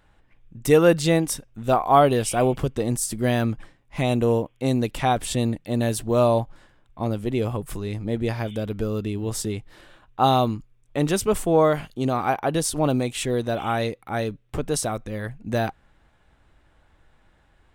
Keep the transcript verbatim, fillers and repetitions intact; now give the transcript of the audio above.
Diligent the Artist. I will put the Instagram handle in the caption and as well on the video, hopefully. Maybe I have that ability. We'll see. Um, and just before, you know, I, I just want to make sure that I, I put this out there that